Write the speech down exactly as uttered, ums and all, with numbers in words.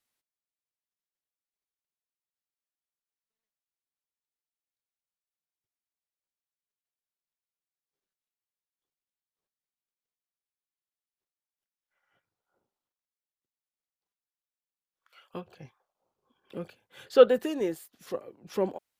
Okay. Okay. So the thing is, from from